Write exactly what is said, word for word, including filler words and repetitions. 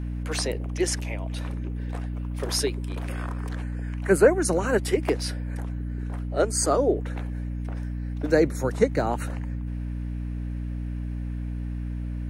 percent discount from SeatGeek, because there was a lot of tickets unsold the day before kickoff.